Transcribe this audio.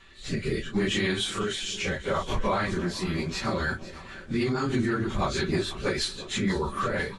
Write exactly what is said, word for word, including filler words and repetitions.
Ticket, which is first checked up by the receiving teller. The amount of your deposit is placed to your credit.